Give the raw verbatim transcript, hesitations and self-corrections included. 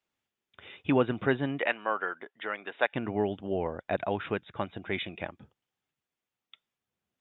He was imprisoned and murdered during the Second World War at Auschwitz concentration camp.